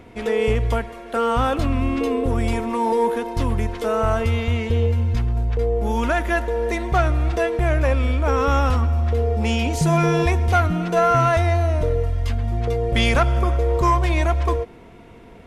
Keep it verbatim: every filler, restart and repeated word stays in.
பட்டாலும் உயிர் நோக துடித்தாயே, உலகத்தின் பந்தங்கள் எல்லாம் நீ சொல்லி தந்தாயே, பிறப்புக்கும் இறப்புக்கும்